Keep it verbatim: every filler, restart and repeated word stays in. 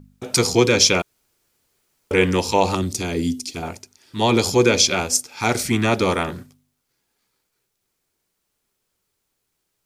حتی خودش است. نخا هم تایید کرد. مال خودش است. حرفی ندارم.